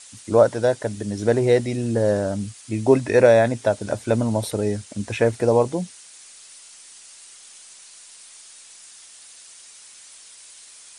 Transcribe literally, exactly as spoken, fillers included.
في الوقت ده كانت بالنسبة لي هي دي ال- الجولد ايرا يعني بتاعت الافلام المصرية. انت شايف كده برضو؟